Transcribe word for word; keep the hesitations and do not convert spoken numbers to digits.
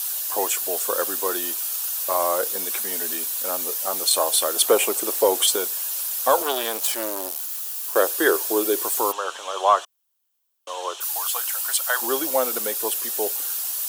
approachable for everybody uh, in the community and on the on the south side, especially for the folks that aren't really into craft beer, where they prefer American Light Lager, you know, like the Coors Light drinkers. I really wanted to make those people